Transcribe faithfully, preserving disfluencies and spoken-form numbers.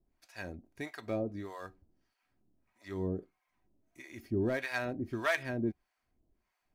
hand. Think about your, your, if you're right hand, if you're right-handed,